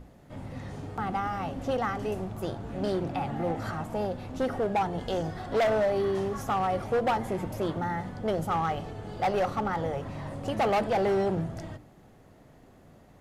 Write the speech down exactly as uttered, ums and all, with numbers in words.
มาได้ที่ร้านลินจิบีนแอนด์บลูคาเฟ่ที่คูบอนนี่เองเลยซอยคูบอนสี่สิบสี่มาหนึ่งซอยแล้วเลี้ยวเข้ามาเลยที่จอดรถอย่าลืม